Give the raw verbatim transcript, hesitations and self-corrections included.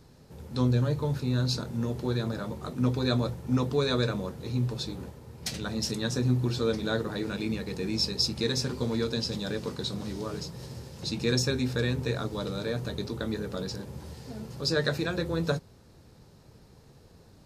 Donde no hay confianza no puede haber amor, no puede amor, no puede haber amor, es imposible. En las enseñanzas de un curso de milagros hay una línea que te dice: si quieres ser como yo te enseñaré porque somos iguales. Si quieres ser diferente, aguardaré hasta que tú cambies de parecer. O sea que a final de cuentas